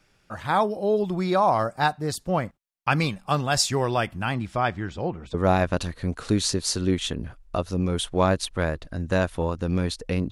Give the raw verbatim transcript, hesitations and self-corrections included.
or how old we are at this point. I mean, unless you're like ninety-five years old or something. Arrive at a conclusive solution of the most widespread and therefore the most ancient